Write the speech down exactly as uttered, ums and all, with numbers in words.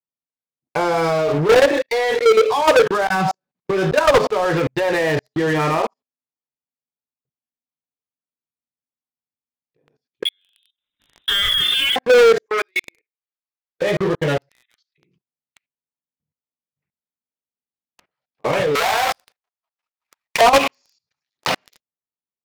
uh, red and a autograph for the Dallas Stars of Denis Gurianov. For the Vancouver Canucks. All right, last box.